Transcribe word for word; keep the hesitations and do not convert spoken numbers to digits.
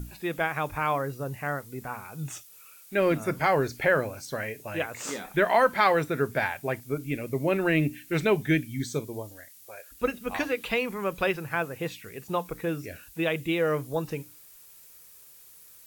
about how power is inherently bad. No, it's um, the power is perilous, right? Like, yes. Yeah. There are powers that are bad. Like, the you know, the One Ring, there's no good use of the One Ring. But but it's because um, it came from a place and has a history. It's not because yeah. the idea of wanting...